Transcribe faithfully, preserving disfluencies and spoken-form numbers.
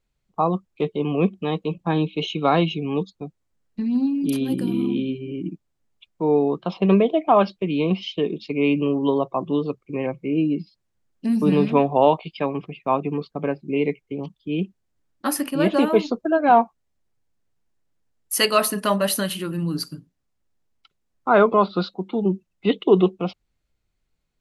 falo, porque tem muito, né? Tem que estar em festivais de música Hum, que legal. e, tipo, tá sendo bem legal a experiência. Eu cheguei no Lollapalooza a primeira vez, fui no João Uhum. Rock, que é um festival de música brasileira que tem aqui. Nossa, que E assim, foi legal. super legal. Você gosta então bastante de ouvir música? Ah, eu gosto, eu escuto de tudo.